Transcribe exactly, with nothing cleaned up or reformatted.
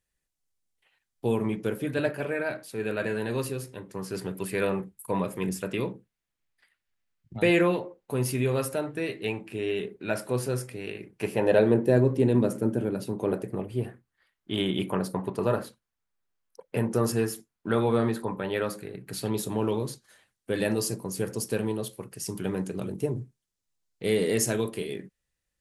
Por mi perfil de la carrera, soy del área de negocios, entonces me pusieron como administrativo, Ah, pero coincidió bastante en que las cosas que, que generalmente hago tienen bastante relación con la tecnología y, y con las computadoras. Entonces, luego veo a mis compañeros que, que son mis homólogos peleándose con ciertos términos porque simplemente no lo entienden. Eh, es algo que